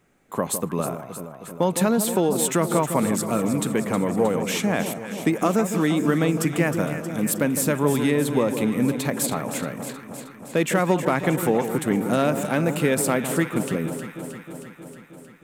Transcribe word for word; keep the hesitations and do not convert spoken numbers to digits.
crossed the blur. While Telesphore struck off on his own to become a royal chef, the other three remained together and spent several years working in the textile trade. They traveled back and forth between Earth and the Kearsite frequently,